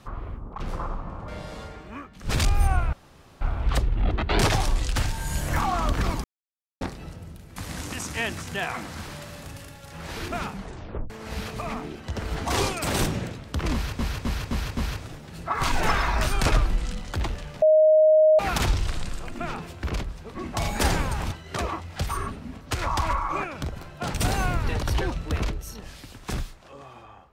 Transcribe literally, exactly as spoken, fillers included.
This ends now.